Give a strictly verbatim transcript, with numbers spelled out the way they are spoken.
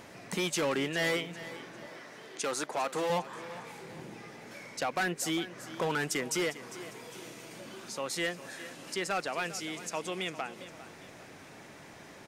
T 九十 A 九十垮脱，搅拌机功能简介。首先介绍搅拌机操作面板。